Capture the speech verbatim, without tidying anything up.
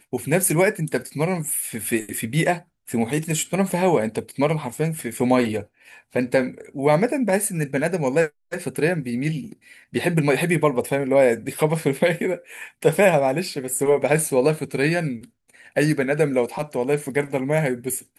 وفي نفس الوقت انت بتتمرن في في في بيئه، في محيط، انت مش بتتمرن في هواء، انت بتتمرن حرفيا في في ميه. فانت وعامه بحس ان البني ادم والله فطريا بيميل، بيحب الميه، يحب يبلبط، فاهم اللي هو يخبط في الميه كده. انت فاهم معلش، بس هو بحس والله فطريا اي بني ادم لو اتحط والله في جردل الميه هيتبسط.